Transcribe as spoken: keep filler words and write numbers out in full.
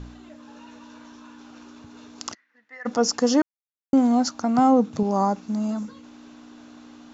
сбер подскажи почему у нас каналы платные